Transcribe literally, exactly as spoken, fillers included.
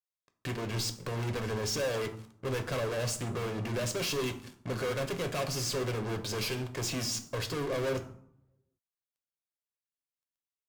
people just believe everything they say, when they've kind of lost the ability to do that, especially McGurk. I think Anthopoulos is sort of in a weird position because he's are still a lot of